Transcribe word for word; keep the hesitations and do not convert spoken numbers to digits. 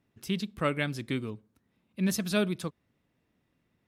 Strategic Programs at Google. In this episode, we talk